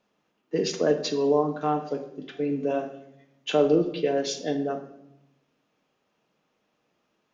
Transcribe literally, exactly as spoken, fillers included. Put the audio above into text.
This led to a long conflict between the Chalukyas and the